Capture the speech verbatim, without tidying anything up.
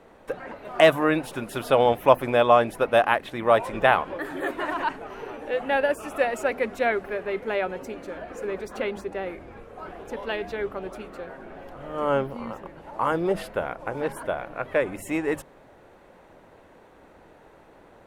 ever instance of someone flopping their lines that they're actually writing down? No, that's just a, it's like a joke that they play on the teacher. So they just change the date to play a joke on the teacher. Um, I, I missed that. I missed that. Okay, you see, it's